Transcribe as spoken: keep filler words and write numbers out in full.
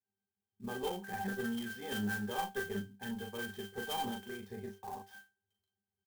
Mallorca has a museum named after him and devoted predominantly to his art.